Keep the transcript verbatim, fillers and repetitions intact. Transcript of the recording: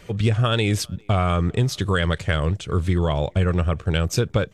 Bihani's um, Instagram account, or Viral, I don't know how to pronounce it, but